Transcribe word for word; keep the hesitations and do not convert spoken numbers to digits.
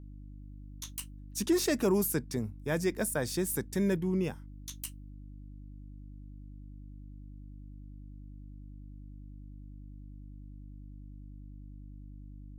Cikin shekaru sittin ya je ƙasashe sittin na duniya.